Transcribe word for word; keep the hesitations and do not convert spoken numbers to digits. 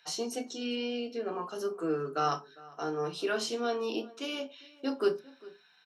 親戚というか、まあ、家族があの広島にいて、よく